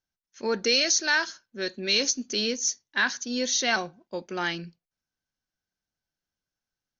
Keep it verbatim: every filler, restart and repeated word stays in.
Foar deaslach wurdt meastentiids acht jier sel oplein.